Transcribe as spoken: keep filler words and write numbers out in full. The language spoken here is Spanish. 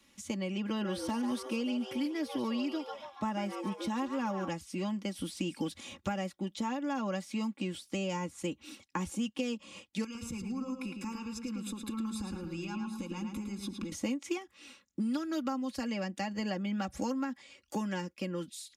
en el libro de los Salmos que Él inclina su oído para escuchar la oración de sus hijos, para escuchar la oración que usted hace. Así que yo le aseguro que cada vez que nosotros nos arrodillamos delante de su presencia, no nos vamos a levantar de la misma forma con la que nos